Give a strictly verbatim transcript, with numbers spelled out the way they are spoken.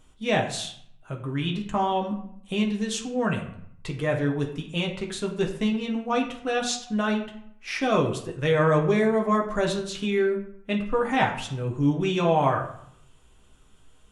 Yes, agreed Tom, and this warning, together with the antics of the thing in white last night, shows that they are aware of our presence here and perhaps know who we are.